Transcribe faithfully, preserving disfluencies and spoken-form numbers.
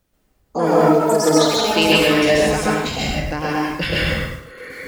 On, mutta siinä mielessä tähän